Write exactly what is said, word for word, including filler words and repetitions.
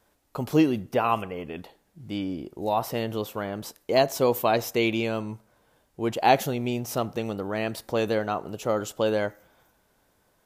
completely dominated the Los Angeles Rams at SoFi Stadium, which actually means something when the Rams play there, not when the Chargers play there.